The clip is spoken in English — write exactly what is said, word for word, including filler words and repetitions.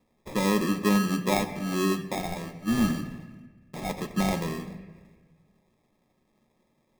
Third is going to be brought to you by the Office Matters.